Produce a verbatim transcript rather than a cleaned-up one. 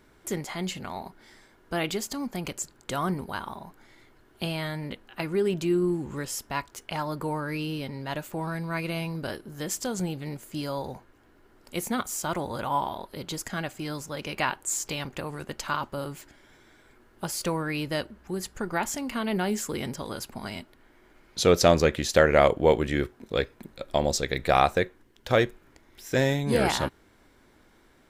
It's intentional, but I just don't think it's done well. And I really do respect allegory and metaphor in writing, but this doesn't even feel... It's not subtle at all. It just kind of feels like it got stamped over the top of a story that was progressing kind of nicely until this point. So it sounds like you started out, what would you, like, almost like a gothic type thing? Yeah. Or something?